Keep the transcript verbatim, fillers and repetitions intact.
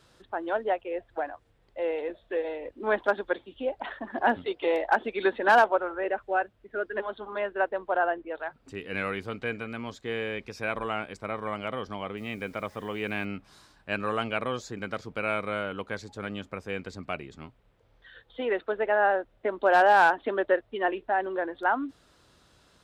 español, ya que es, bueno, es eh, nuestra superficie, así que así que ilusionada por volver a jugar, y solo tenemos un mes de la temporada en tierra. Sí, en el horizonte entendemos que, que será Roland, estará Roland Garros, ¿no, Garbiñe? Intentar hacerlo bien en, en Roland Garros, intentar superar eh, lo que has hecho en años precedentes en París, ¿no? Sí, después de cada temporada siempre te finaliza en un Grand Slam,